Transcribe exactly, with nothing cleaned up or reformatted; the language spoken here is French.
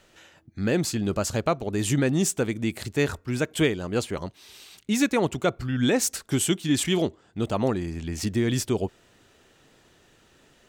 Même s'ils ne passeraient pas pour des humanistes avec des critères plus actuels, hein, bien sûr. Hein. Ils étaient en tout cas plus lestes que ceux qui les suivront, notamment les, les idéalistes européens.